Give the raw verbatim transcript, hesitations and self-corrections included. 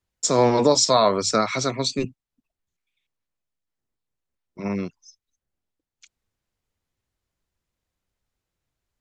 بس هو الموضوع صعب، بس حسن حسني. مم.